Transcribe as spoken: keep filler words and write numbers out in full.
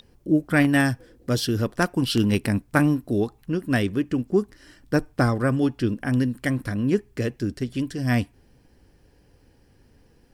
Ukraine và sự hợp tác quân sự ngày càng tăng của nước này với Trung Quốc đã tạo ra môi trường an ninh căng thẳng nhất kể từ Thế chiến thứ hai.